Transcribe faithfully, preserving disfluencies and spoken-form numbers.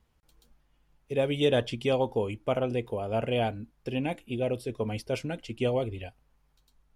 Erabilera txikiagoko iparraldeko adarrean trenak igarotzeko maiztasunak txikiagoak dira.